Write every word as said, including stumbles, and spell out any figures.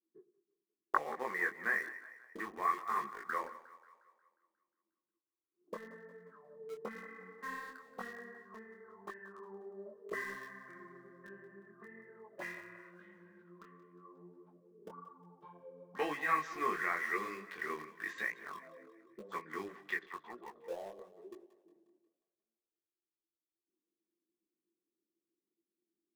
Stava med mig, Johan Anderblad. Bojan snurrar runt, runt i sängen, som loket på tågbanan.